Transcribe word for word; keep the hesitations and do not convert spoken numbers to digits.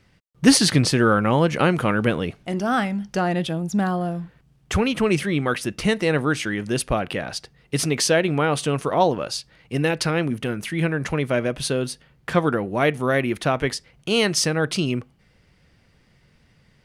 This is Consider Our Knowledge. I'm Connor Bentley. And I'm Dinah Jones-Mallow. twenty twenty-three marks the tenth anniversary of this podcast. It's an exciting milestone for all of us. In that time, we've done three hundred twenty-five episodes, covered a wide variety of topics, and sent our team